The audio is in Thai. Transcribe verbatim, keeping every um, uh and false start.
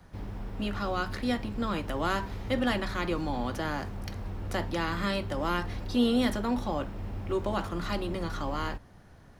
มีภาวะเครียดนิดหน่อยแต่ว่าไม่เป็นไรนะคะเดี๋ยวหมอจะจัดยาให้แต่ว่าทีนี้เนี่ยจะต้องขอรู้ประวัติคนไข้นิดนึงอะค่ะว่า